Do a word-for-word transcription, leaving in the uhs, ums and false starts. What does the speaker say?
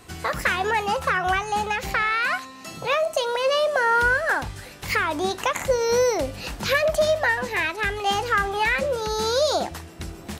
เขาขายหมดในสองวันเลยนะคะเรื่องจริงไม่ได้โม้ข่าวดีก็คือท่านที่มองหาทำเลทองย่านนี้